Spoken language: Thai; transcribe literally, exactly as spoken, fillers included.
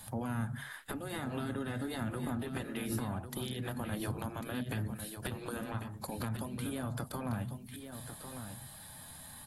เพราะว่าทำทุกอย่างเลยดูแลทุกอย่างด้วยความที่เป็นรีสอร์ทที่นครนายกเนาะมันไม่ได้เป็นเป็นเมืองหลักของการท่องเที่ยวสักเท่าไหร่